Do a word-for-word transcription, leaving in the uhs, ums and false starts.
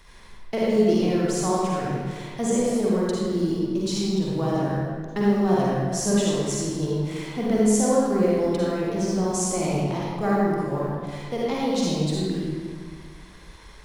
It made the air sultry, as if there were to be a change of weather, and the weather, socially speaking, had been so agreeable during Isabel's stay at Gardencourt that any change would be